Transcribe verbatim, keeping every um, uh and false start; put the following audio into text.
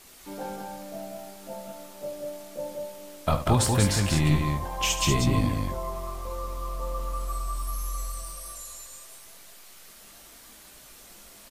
Апостольские чтения.